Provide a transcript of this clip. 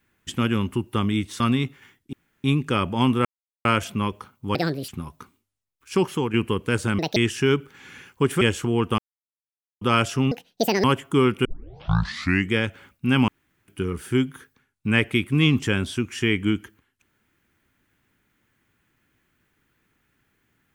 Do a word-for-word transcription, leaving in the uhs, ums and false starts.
is nagyon tudtam így szani, inkább Andrásnak vagy Andrisnak. Sokszor jutott eszembe később, hogy felesleges volt a tudásunk, hiszen a nagy költősége nem attól függ, nekik nincsen szükségük